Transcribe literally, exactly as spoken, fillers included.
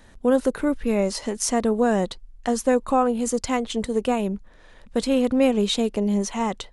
One of the croupiers had said a word, as though calling his attention to the game, but he had merely shaken his head.